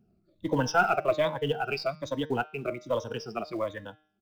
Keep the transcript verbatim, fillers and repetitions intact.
i començà a teclejar aquella adreça que s'havia colat entremig de les adreces de la seva agenda.